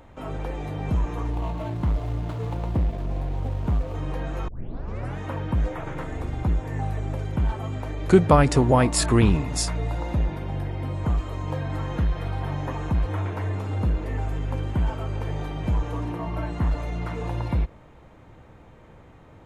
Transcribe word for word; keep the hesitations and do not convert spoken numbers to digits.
Goodbye to white screens.